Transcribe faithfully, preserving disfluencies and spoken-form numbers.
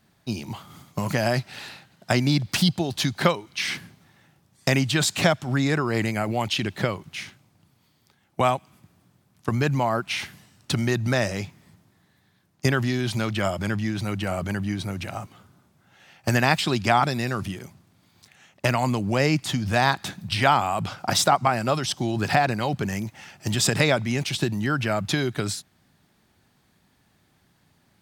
team, okay? I need people to coach. And he just kept reiterating, I want you to coach. Well, from mid-March to mid-May, interviews, no job, interviews, no job, interviews, no job. And then actually got an interview. And on the way to that job, I stopped by another school that had an opening and just said, hey, I'd be interested in your job too, because